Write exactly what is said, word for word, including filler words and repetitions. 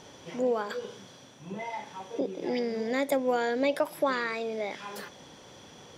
วัวอืมน่าจะวัวไม่ก็ควายนี่แหละ